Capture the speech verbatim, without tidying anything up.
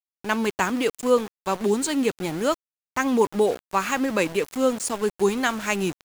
năm mươi tám địa phương và bốn doanh nghiệp nhà nước, tăng một bộ và hai mươi bảy địa phương so với cuối năm hai nghìn